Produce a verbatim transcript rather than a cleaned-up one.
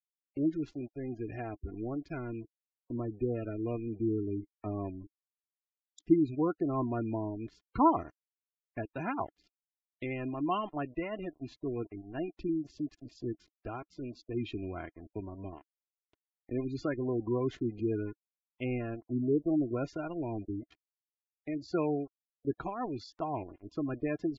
interesting things that happened. One time, my dad, I love him dearly, um, he was working on my mom's car at the house. And my mom, my dad had restored a nineteen sixty-six Datsun station wagon for my mom. And it was just like a little grocery getter. And we lived on the west side of Long Beach. And so the car was stalling. And so my dad said,